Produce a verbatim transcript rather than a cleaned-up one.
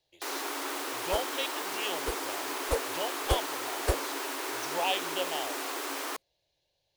Don't make a deal with them. Don't compromise. Drive them out.